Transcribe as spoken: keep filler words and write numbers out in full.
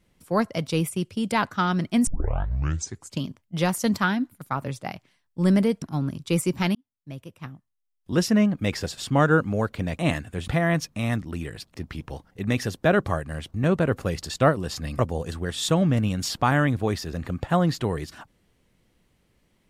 fourth at j c p dot com and Instagram sixteenth, just in time for Father's Day. Limited only. JCPenney, make it count. Listening makes us smarter, more connected, and there's parents and leaders, did people. It makes us better partners. No better place to start listening. Audible is where so many inspiring voices and compelling stories